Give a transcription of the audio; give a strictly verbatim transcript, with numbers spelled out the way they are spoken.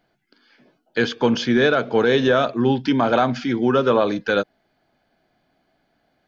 Es considera Corella l'última gran figura de la literatura.